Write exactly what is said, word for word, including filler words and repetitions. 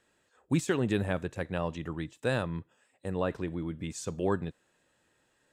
We certainly didn't have the technology to reach them, and likely we would be subordinate.